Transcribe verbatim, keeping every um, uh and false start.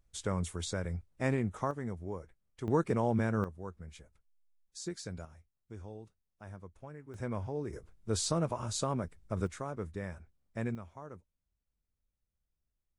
stones for setting, and in carving of wood, to work in all manner of workmanship. six And I, behold, I have appointed with him Aholiab, the son of Ahisamach, of the tribe of Dan, and in the heart of